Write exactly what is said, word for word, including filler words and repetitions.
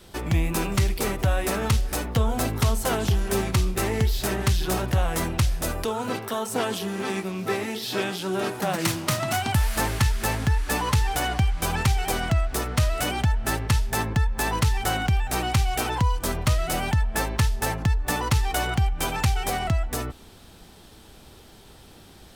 Менің еркетайым, тоңып қалса жүрегім берші жылытайын. Тоңып қалса жүрегім берші жылытайын.